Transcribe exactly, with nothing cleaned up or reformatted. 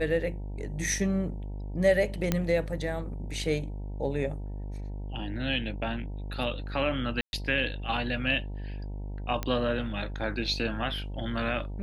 vererek, düşünerek benim de yapacağım bir şey oluyor. Aynen öyle. Ben kal- kalanına da işte aileme ablalarım var, kardeşlerim var. Onlara